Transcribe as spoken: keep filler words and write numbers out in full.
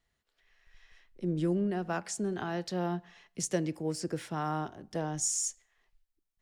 Im jungen Erwachsenenalter ist dann die große Gefahr, dass